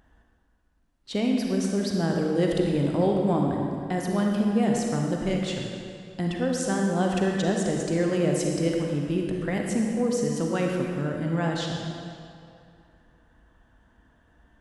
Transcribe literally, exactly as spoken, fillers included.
James Whistler's mother lived to be an old woman, as one can guess from the picture, and her son loved her just as dearly as he did when he beat the prancing horses away from her in Russia.